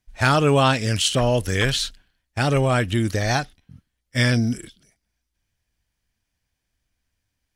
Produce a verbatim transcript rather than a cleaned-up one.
how do I install this? How do I do that? And